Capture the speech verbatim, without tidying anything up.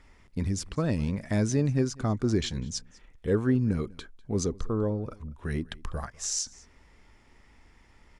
In his playing, as in his compositions, every note was a pearl of great price.